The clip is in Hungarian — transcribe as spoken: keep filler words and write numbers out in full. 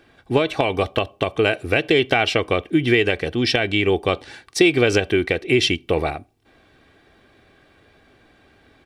Vagy hallgattattak le vetélytársakat, ügyvédeket, újságírókat, cégvezetőket és így tovább.